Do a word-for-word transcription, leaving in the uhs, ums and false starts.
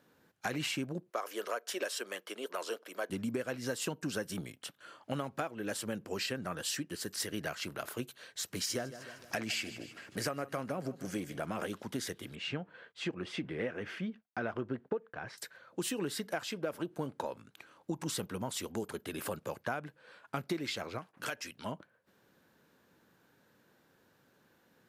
Ali Chebou parviendra-t-il à se maintenir dans un climat de libéralisation tous azimuts? On en parle la semaine prochaine dans la suite de cette série d'Archives d'Afrique spéciale Ali Chebou. Mais en attendant, vous pouvez évidemment réécouter cette émission sur le site de R F I à la rubrique podcast ou sur le site archives d'afrique point com ou tout simplement sur votre téléphone portable en téléchargeant gratuitement